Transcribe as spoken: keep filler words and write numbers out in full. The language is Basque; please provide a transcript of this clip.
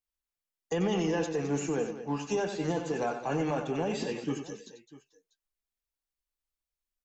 Hemen idazten duzuen guztia sinatzera animatu nahi zaituztet.